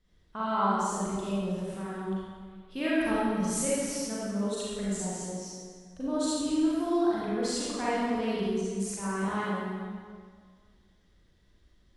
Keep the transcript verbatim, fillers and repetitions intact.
Ah, said the king with a frown, here come the six snub-nosed princesses, the most beautiful and aristocratic ladies in Sky Island.